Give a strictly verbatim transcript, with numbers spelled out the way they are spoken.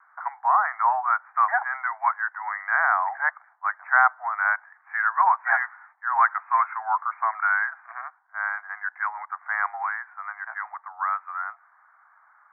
combined all that stuff yeah. into what you're doing now, exactly. like chaplain at Cedarville. Let's say yeah. you're like a social worker some days, mm-hmm. and, and you're dealing with the families, and then you're yeah. dealing with the residents.